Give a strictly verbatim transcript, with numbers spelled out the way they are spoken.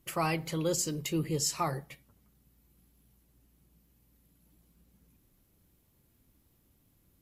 tried to listen to his heart.